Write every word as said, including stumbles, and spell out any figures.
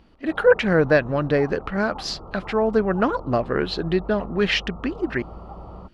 It occurred to her then one day that perhaps, after all, they were not lovers and did not wish to be real.